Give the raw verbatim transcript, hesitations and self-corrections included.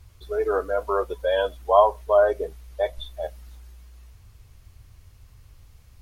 He was later a member of the bands Wild Flag and X X.